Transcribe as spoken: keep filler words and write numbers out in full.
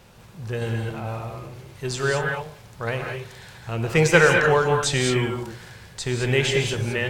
than uh, Israel, right? Um, the things that are important to, to the nations of men